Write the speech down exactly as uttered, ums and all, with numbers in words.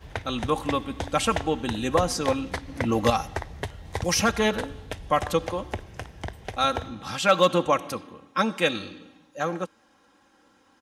আল বুখলু বিত-তাশাব্বুহ বিল-লিবাস ওয়াল-লুগাত, পোশাকের পার্থক্য আর ভাষাগত পার্থক্য। আঙ্কেল এখন